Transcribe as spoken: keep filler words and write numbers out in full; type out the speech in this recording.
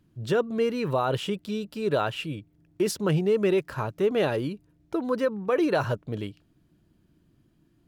जब मेरी वार्षिकी की राशि इस महीने मेरे खाते में आई तो मुझे बड़ी राहत मिली।